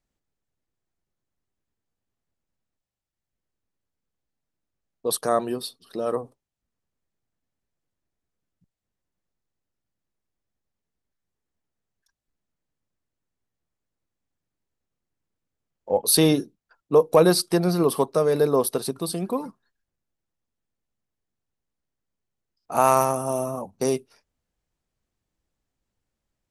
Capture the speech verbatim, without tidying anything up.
Los cambios, claro. Oh, sí, lo, ¿cuáles tienes de los J B L, los trescientos cinco? Ah, ok.